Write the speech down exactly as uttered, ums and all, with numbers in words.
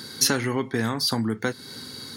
Le message européen semble passer.